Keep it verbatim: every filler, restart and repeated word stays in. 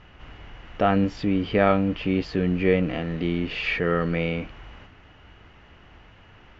Tan Swie Hian, Chee Soon Juan and Lee Shermay.